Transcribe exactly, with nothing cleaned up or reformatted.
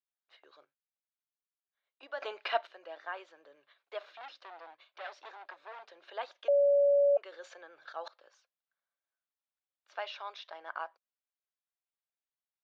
führen. Über den Köpfen der Reisenden, der Flüchtenden, der aus ihren gewohnten, vielleicht gerissenen, raucht es. Zwei Schornsteine atmen.